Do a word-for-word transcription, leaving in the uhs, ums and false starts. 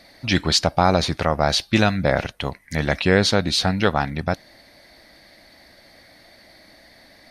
Oggi questa pala si trova a Spilamberto, nella chiesa di San Giovanni Battista.